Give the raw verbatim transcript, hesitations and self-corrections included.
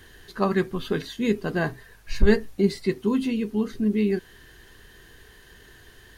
Дискавери посольстви тата швед институчӗ йӑпулӑшнипе